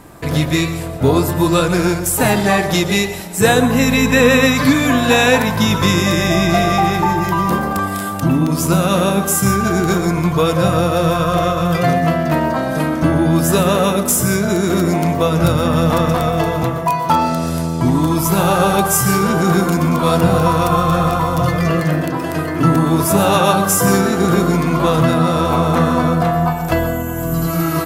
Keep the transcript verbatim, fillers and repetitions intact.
gibi, boz bulanık seller gibi, zemheride güller gibi. Uzaksın bana, uzaksın bana, uzaksın bana, uzaksın bana.